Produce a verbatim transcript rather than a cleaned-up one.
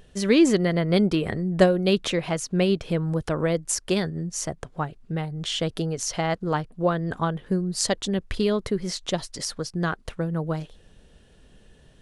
"His reason in an Indian, though nature has made him with a red skin," said the white man, shaking his head like one on whom such an appeal to his justice was not thrown away.